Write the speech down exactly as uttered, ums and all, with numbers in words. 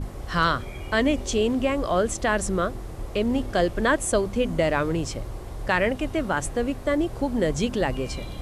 હા, અને chain gang all સ્ટાર્સમાં એમની કલ્પના જ સૌથી ડરાવણી છે, કારણ કે તે વાસ્તવિકતાની ખૂબ નજીક લાગે છે.